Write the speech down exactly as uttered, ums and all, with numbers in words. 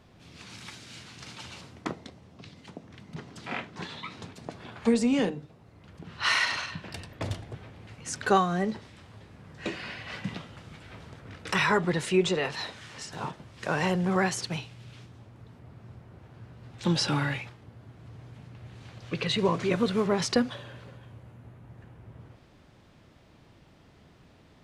Where's Ian? He's gone. I harbored a fugitive, so go ahead and arrest me. I'm sorry. Because you won't be able to arrest him?